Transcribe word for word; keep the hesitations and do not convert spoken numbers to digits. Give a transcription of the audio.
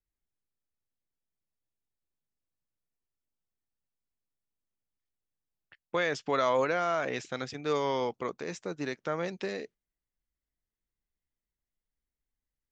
Pues por ahora están haciendo protestas directamente.